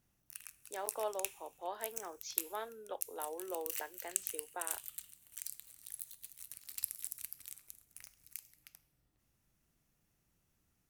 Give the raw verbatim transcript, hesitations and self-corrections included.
有個老婆婆喺牛池灣綠柳路等緊小巴